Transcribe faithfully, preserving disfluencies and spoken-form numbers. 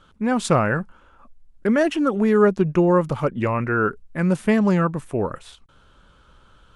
Now, sire, imagine that we are at the door of the hut yonder, and the family are before us.